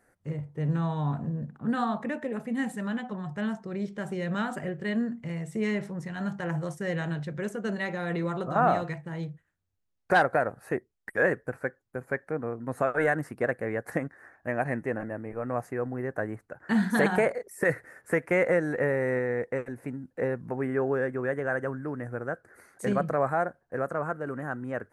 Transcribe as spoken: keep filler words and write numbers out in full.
Este, no, no, creo que los fines de semana, como están los turistas y demás, el tren eh, sigue funcionando hasta las doce de la noche, pero eso tendría que averiguarlo tu amigo Ah, que está ahí. claro, claro, sí. Perfecto, perfecto. No, no sabía ni siquiera que había tren en Argentina. Mi amigo no ha sido muy detallista. Sé que, sé, sé que el, eh, el fin, eh, voy- yo voy, a yo voy a llegar allá un lunes, ¿verdad? Él va a Sí, trabajar, él va a trabajar de lunes a miércoles.